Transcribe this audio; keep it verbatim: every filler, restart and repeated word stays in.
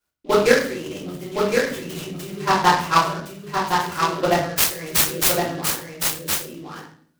what you're creating, what you're creating, you have that power, you have that power, whatever experience, whatever experience that you want.